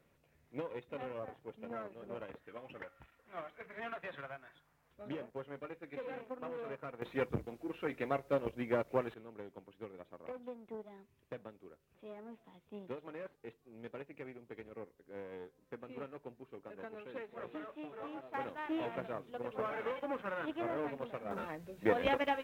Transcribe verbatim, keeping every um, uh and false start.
No, esta no era la respuesta, no, no, no era este. Vamos a ver. No, este señor no hacía ciudadanas. Bien, pues me parece que sí. Vamos a dejar desierto el concurso y que Marta nos diga cuál es el nombre del compositor de Las Arradas. Pep Ventura. Pep Ventura. Sí, era muy fácil. De todas maneras, es, me parece que ha habido un pequeño error. Eh, Pep Ventura sí. no compuso el canto de José. Sí, sí, sí. Bueno, o Casal. Como Sardana. Como Sardana. Podría haber